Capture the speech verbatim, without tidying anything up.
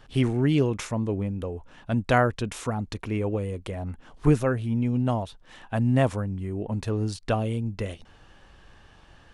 He reeled from the window, and darted frantically away again, whither he knew not, and never knew until his dying day.